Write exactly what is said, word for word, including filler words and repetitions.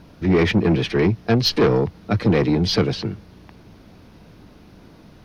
aviation industry and still a Canadian citizen.